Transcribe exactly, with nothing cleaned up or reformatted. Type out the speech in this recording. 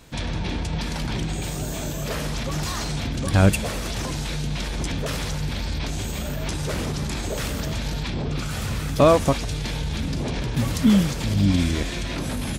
Ouch. Oh, fuck. Yeah.